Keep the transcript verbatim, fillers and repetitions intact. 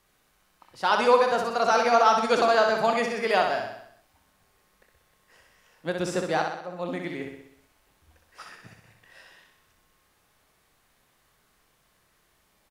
शादी हो गया दस पंद्रह साल के बाद आदमी को समझ आता है फोन किस चीज के लिए आता है, मैं तुझसे प्यार करता हूं बोलने के लिए।